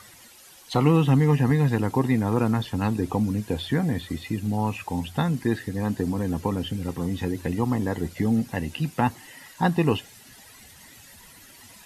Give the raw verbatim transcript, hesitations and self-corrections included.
Saludos amigos y amigas de la Coordinadora Nacional de Comunicaciones. Y sismos constantes generan temor en la población de la provincia de Caylloma, en la región Arequipa, ante los